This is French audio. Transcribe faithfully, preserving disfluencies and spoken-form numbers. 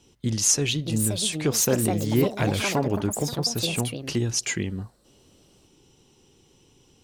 Il s'agit d'une succursale liée à la chambre de compensation Clearstream.